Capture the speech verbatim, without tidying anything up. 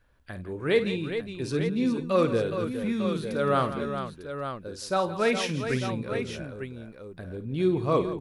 And already is a new odor diffused around it, a salvation-bringing odor, and a new hope.